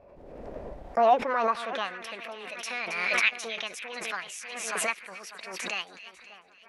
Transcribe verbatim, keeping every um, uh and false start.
I open my letter again to inform you that Turner, in acting against all advice, has left the hospital today.